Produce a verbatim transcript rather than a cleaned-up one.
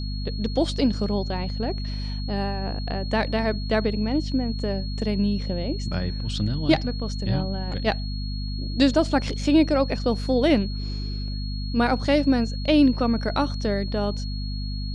de, de post ingerold eigenlijk. Uh, uh, daar, daar, daar ben ik management uh, trainee geweest. Bij PostNL? Ja, bij PostNL. Ja, uh, okay. ja. Dus dat vlak ging ik er ook echt wel vol in. Maar op een gegeven moment, één, kwam ik erachter dat